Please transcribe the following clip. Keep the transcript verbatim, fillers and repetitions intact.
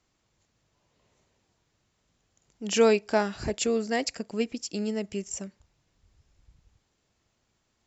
джой ка хочу узнать как выпить и не напиться